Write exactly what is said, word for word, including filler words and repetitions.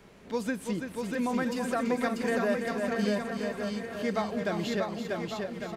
pozycji. W tym momencie zamykam kredę i chyba uda mi się. Uda mi się.